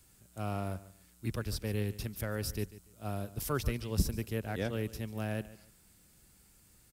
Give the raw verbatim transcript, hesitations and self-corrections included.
Uh, we participated. Tim Ferriss did uh, the first AngelList Syndicate, actually, yeah. Tim led.